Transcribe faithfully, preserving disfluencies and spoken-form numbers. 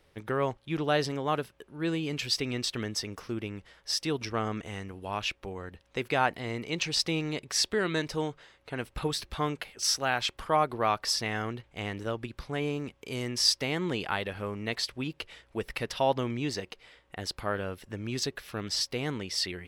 A girl utilizing a lot of really interesting instruments, including steel drum and washboard. They've got an interesting experimental kind of post-punk slash prog rock sound, and they'll be playing in Stanley, Idaho next week with Cataldo Music as part of the Music from Stanley series.